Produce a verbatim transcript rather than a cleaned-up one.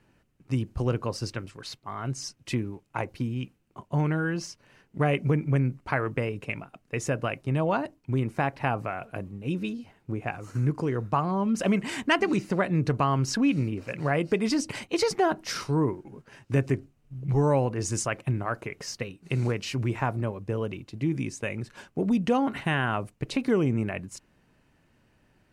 the political system's response to I P owners, right? When when Pirate Bay came up, they said, like, you know what? We, in fact, have a, a navy. We have nuclear bombs. I mean, not that we threatened to bomb Sweden even, right? But it's just it's just not true that the world is this like anarchic state in which we have no ability to do these things. What we don't have, particularly in the United States,